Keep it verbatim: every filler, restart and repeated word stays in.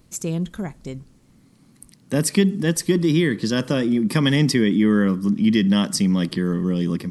Stand corrected. That's good. That's good to hear, because I thought you coming into it, you were you did not seem like you were really looking